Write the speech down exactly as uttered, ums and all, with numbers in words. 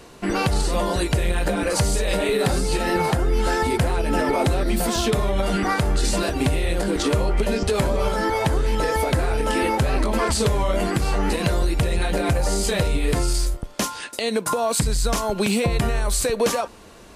That's the only thing I gotta say, London. You gotta know I love you for sure. Just let me in, would you open the door? If I gotta get back on my tour, then the only thing I gotta say is, and the boss is on, we here now, say what up.